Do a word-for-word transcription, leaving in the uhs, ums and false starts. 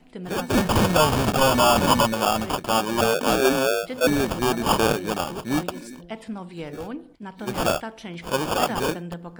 Tym razem. To jest etnowieluń, natomiast ta część, którą teraz będę pokazywać,